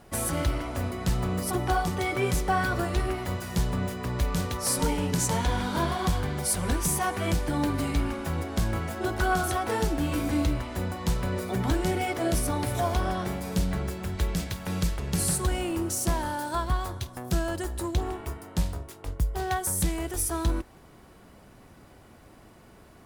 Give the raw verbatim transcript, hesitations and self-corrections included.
Son porté disparu. Swing Sahara sur le sable étendu. Nos corps à demi nus ont brûlé de sang-froid. Swing Sahara, feu de tout, lassé de sang.